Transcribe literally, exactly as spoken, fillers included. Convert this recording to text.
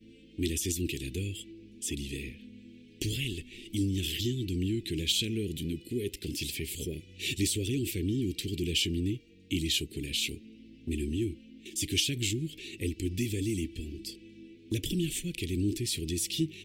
Mais la saison qu'elle adore, c'est l'hiver. Pour elle, il n'y a rien de mieux que la chaleur d'une couette quand il fait froid, les soirées en famille autour de la cheminée et les chocolats chauds. Mais le mieux, c'est que chaque jour, elle peut dévaler les pentes. La première fois qu'elle est montée sur des skis,